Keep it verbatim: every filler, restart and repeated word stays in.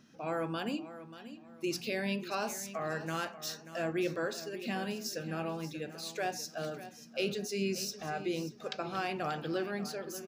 borrow money. These carrying costs are not uh, reimbursed to the county, so not only do you have the stress of agencies uh, being put behind on delivering services,